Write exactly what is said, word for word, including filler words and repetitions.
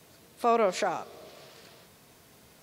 Photoshop.